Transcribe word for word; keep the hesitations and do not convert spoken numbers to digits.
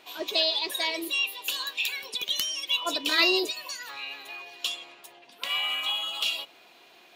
Okay, and then all the money.